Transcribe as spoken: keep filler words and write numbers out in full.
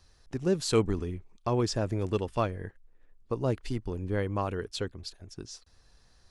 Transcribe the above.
They lived soberly, always having a little fire, but like people in very moderate circumstances.